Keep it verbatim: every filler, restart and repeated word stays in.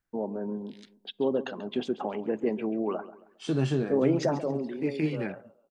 我们说的可能就是同一个建筑物了。是的，是的，我印象中黑黑的。